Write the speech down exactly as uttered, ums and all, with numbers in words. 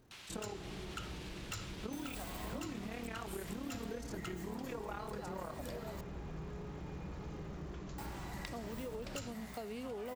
So, who we, who we hang out with, who we listen to, who we allow into our home. 어, 우리 올 때 보니까 위로 올라